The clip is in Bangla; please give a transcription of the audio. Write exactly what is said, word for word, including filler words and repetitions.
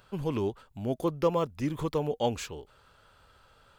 হল মোকদ্দমার দীর্ঘতম অংশ।